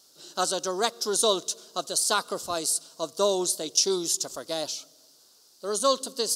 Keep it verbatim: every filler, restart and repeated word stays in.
as a direct result of the sacrifice of those they choose to forget. The result of this